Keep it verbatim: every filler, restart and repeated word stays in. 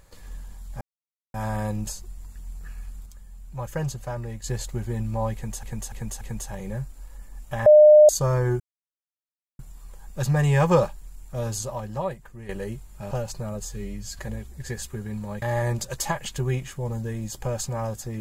and my friends and family exist within my cont cont cont container, and so as many other as I like, really, uh, personalities can exist within my, and attached to each one of these personalities